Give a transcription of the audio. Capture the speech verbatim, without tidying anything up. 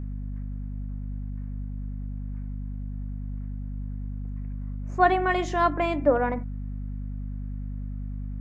ફરી મળીશું આપણે ધોરણ